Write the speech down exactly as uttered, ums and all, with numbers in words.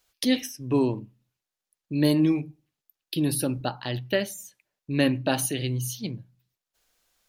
Kirschbaum. Mais nous, qui ne sommes pas altesses, même pas sérénissimes